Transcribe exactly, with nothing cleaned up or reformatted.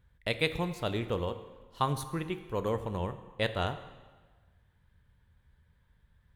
একেখন চালিৰ তলত সাংস্কৃতিক প্ৰদৰ্শনৰ এটা